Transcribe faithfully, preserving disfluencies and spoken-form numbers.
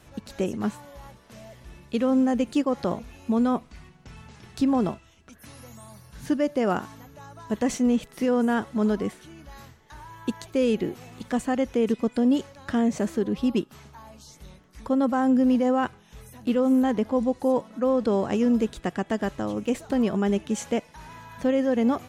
生きています。いろんな出来事、物、生き物、すべては私に必要なものです。生きている、生かされていることに感謝する日々。この番組ではいろんなデコボコロードを歩んできた方々をゲストにお招きして、それぞれの